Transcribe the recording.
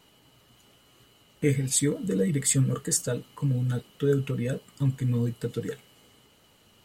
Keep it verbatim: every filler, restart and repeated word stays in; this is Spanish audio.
Ejerció de la dirección orquestal como un acto de autoridad, aunque no dictatorial.